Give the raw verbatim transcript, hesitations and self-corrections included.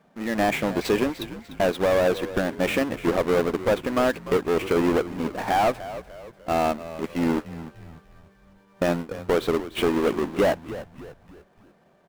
international decisions, as well as your current mission. If you hover over the question mark, it will show you what you need to have. Um, if you, and of course it'll show you what you'll get.